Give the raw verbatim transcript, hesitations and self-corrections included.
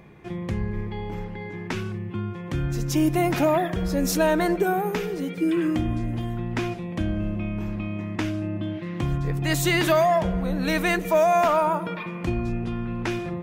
So teething close and slamming doors at you. If this is all we're living for,